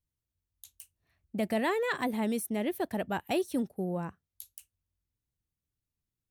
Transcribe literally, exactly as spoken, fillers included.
Daga ranar Alhamis na rufe karɓar aikin kowa.